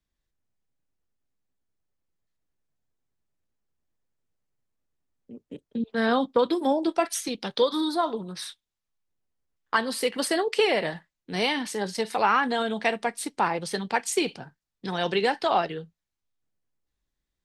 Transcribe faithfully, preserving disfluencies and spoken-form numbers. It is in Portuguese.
Não, todo mundo participa, todos os alunos. A não ser que você não queira, né? Se você falar, ah, não, eu não quero participar, e você não participa. Não é obrigatório.